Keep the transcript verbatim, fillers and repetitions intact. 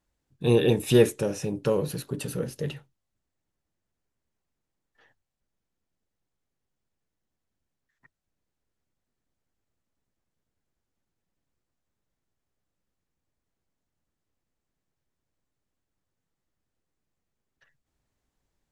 En, en fiestas, en todo se escucha Soda Stereo.